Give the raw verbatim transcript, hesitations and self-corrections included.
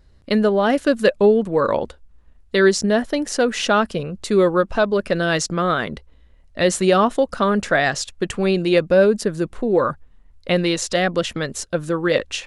In the life of the old world, there is nothing so shocking to a republicanized mind as the awful contrast between the abodes of the poor and the establishments of the rich.